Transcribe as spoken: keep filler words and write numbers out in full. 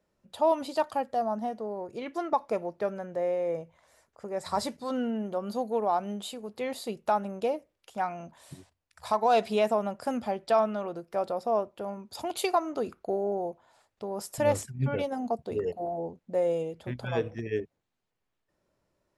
처음 시작할 때만 해도 일 분밖에 못 뛰었는데 그게 사십 분 연속으로 안 쉬고 뛸 수 있다는 게 그냥 과거에 비해서는 큰 발전으로 느껴져서 좀 성취감도 있고 또 스트레스 맞습니다. 풀리는 것도 네. 있고 네, 제가 좋더라고요. 이제